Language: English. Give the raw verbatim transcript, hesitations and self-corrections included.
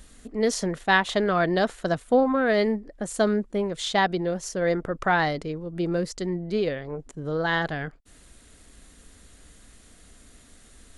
Neatness and fashion are enough for the former, and a something of shabbiness or impropriety will be most endearing to the latter.